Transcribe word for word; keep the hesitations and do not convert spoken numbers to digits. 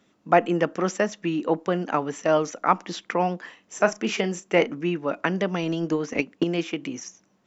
But in the process, we opened ourselves up to strong suspicions that we were undermining those initiatives.